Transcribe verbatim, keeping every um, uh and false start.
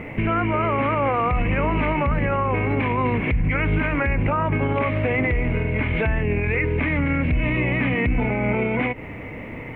Sabah yoluma yol, gözüme tablo senin güzel resim.